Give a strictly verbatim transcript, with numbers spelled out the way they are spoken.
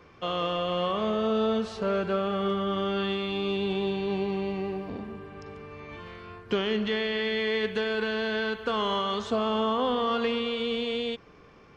सदाई तुझे दर तां साली